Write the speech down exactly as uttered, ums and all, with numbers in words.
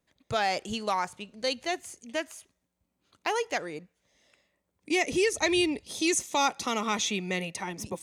but he lost. Be- like that's that's. I like that read. Yeah, he's. I mean, he's fought Tanahashi many times before.